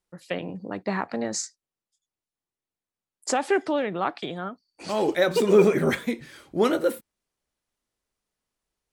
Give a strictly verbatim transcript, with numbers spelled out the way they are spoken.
thing, like the happiness. So I feel pretty lucky, huh? Oh, absolutely right. One of the